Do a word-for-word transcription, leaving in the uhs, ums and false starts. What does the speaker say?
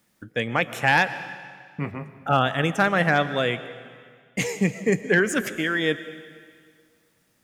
thing. My cat, mm-hmm. uh, anytime I have like, there's a period